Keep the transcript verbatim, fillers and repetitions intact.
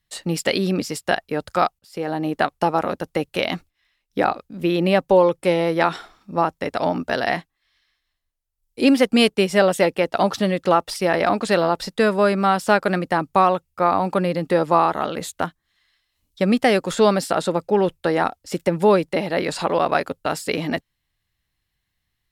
niistä ihmisistä, jotka siellä niitä tavaroita tekee. Ja viiniä polkee ja vaatteita ompelee. Ihmiset miettii sellaisiakin, että onko ne nyt lapsia ja onko siellä lapsityövoimaa, saako ne mitään palkkaa, onko niiden työ vaarallista. Ja mitä joku Suomessa asuva kuluttaja sitten voi tehdä, jos haluaa vaikuttaa siihen, että